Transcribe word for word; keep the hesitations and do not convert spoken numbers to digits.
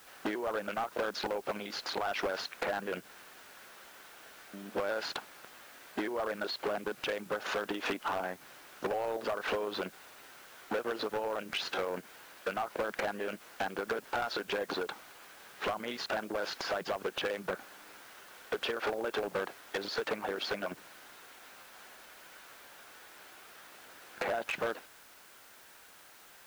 You are in an awkward slope on East slash West Canyon. West. You are in a splendid chamber thirty feet high. The walls are frozen. Rivers of orange stone. An awkward canyon, and a good passage exit. From east and west sides of the chamber. A cheerful little bird is sitting here singing. Catchbird.